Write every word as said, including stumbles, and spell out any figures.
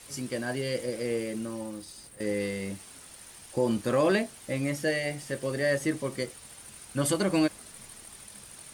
sin que nadie eh, eh, nos eh, controle en ese, se podría decir, porque nosotros con